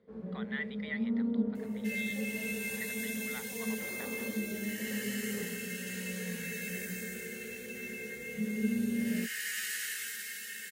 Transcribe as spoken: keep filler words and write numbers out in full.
ก่อนหน้านี้ก็ยังเห็นทำตัวปกติดีแต่จะไปดูละว่าเขาเป็นแบบไหน